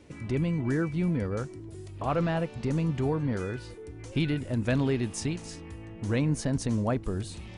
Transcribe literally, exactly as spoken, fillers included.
dimming rear view mirror, automatic dimming door mirrors, heated and ventilated seats, rain sensing wipers,